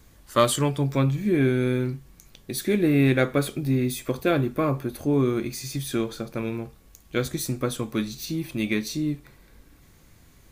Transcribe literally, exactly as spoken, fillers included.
Enfin, selon ton point de vue, euh, est-ce que les, la passion des supporters, elle n'est pas un peu trop euh, excessive sur certains moments? Genre, est-ce que c'est une passion positive, négative?